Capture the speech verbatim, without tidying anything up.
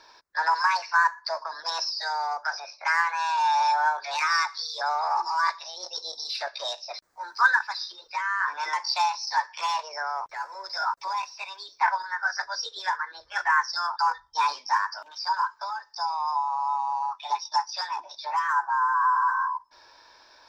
non ho mai fatto, commesso cose strane o reati o, o altri tipi di, di sciocchezze. Un po' la facilità nell'accesso al credito che ho avuto può essere vista come una cosa positiva, ma nel mio caso non mi ha aiutato. Mi sono accorto che la situazione peggiorava